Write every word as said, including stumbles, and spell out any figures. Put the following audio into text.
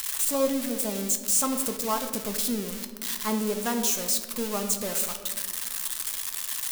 floating her veins some of the blood of the bohemian and the adventuress who runs barefoot.